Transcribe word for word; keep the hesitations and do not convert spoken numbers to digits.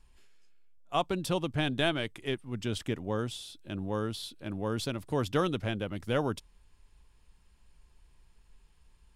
up until the pandemic, it would just get worse and worse and worse. And, of course, during the pandemic, there were